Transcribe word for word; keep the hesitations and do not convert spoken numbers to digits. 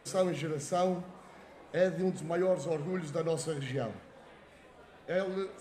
Geração em geração é de um dos maiores orgulhos da nossa região. Ele